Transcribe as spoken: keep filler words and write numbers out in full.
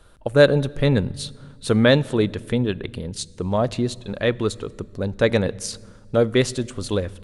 of that independence so manfully defended against the mightiest and ablest of the Plantagenets, no vestige was left.